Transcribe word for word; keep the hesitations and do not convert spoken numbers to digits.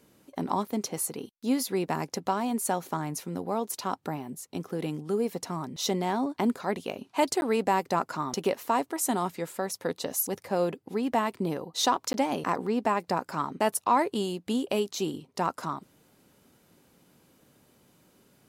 and authenticity. Use Rebag to buy and sell finds from the world's top brands, including Louis Vuitton, Chanel, and Cartier. Head to Rebag dot com to get five percent off your first purchase with code REBAGNEW. Shop today at Rebag dot com. That's R E B A G dot com.